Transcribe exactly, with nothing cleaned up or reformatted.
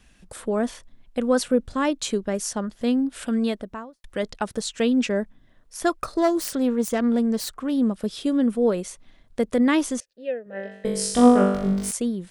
Fourth, it was replied to by something from near the bowsprit of the stranger, so closely resembling the scream of a human voice that the nicest ear might receive.